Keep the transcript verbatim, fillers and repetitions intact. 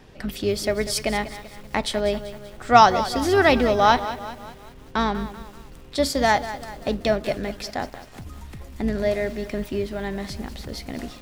confused, so we're just gonna actually draw this. So this is what I do a lot, um, just so that I don't get mixed up and then later be confused when I'm messing up. So this is gonna be